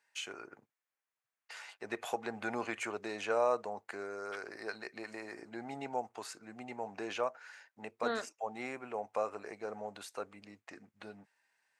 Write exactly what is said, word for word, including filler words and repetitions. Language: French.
Je il y a des problèmes de nourriture déjà, donc heu, il y a les les les le minimum possi le minimum déjà n'est pas Mmh. disponible. On parle également de stabilité de